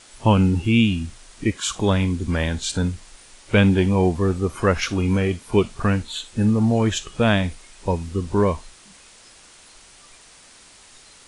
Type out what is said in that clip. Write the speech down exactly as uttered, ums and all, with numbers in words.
"Hun-He!" exclaimed Manston, bending over the freshly made footprints in the moist bank of the brook.